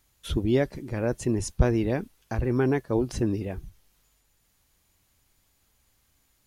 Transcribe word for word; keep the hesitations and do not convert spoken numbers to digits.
Zubiak garatzen ez badira, harremanak ahultzen dira.